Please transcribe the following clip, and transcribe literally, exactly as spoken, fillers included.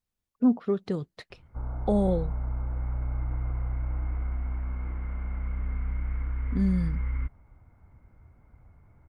그럼 그럴 때 어떡해? 어, 음,